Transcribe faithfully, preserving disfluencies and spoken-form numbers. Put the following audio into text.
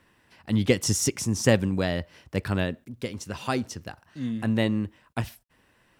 And you get to six and seven where they're kind of getting to the height of that. Mm. And then I,